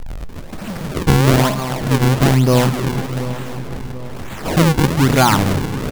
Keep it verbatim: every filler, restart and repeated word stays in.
diventando sempre più raro